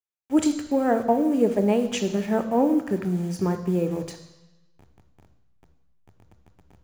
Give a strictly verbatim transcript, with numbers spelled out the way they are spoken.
Would it were only of a nature that her own could muse might be able to